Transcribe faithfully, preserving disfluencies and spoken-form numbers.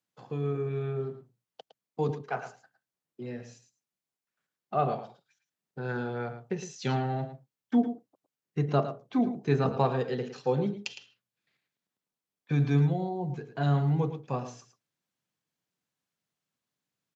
Notre podcast. Yes. Alors, euh, question. Tout tes, ta- tous tes appareils électroniques te demandent un mot de passe.